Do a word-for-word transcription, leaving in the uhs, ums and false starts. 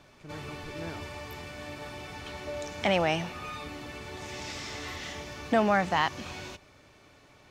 Can I help it now? Anyway, no more of that.